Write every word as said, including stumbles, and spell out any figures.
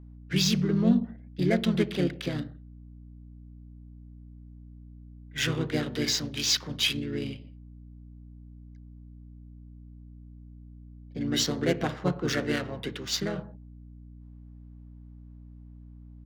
Visiblement, il attendait quelqu'un. Je regardais sans discontinuer. Il me semblait parfois que j'avais inventé tout cela.